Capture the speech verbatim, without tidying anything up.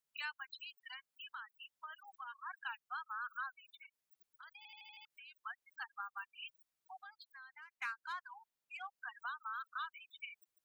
ત્યાં પછી ગ્રંથિમાંથી પરું બહાર કાઢવામાં આવે છે અને તે બંધ કરવા માટે ખૂબ જ નાના ટાંકાનો ઉપયોગ કરવામાં આવે છે.